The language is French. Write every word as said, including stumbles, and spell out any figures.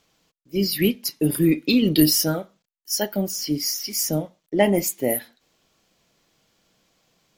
dix-huit rue Île de Sein, cinquante-six, six cents, Lanester